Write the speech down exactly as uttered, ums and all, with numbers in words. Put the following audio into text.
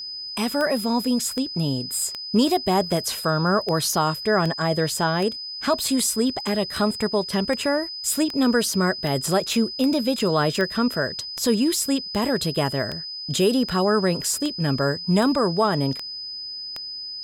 Ever-evolving sleep needs. Need a bed that's firmer or softer on either side? Helps you sleep at a comfortable temperature? Sleep Number Smart Beds let you individualize your comfort, so you sleep better together. J D Power ranks Sleep Number number one in